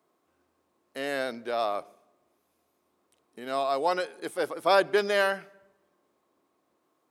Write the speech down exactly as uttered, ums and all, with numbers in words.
And, uh, you know, I wanted, if, if, if I had been there,